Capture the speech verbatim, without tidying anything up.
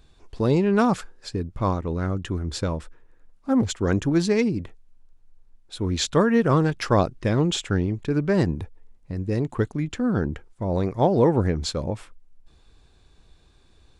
"Plain enough," said Pod aloud to himself. "I must run to his aid." So he started on a trot downstream to the bend, and then quickly turned, falling all over himself.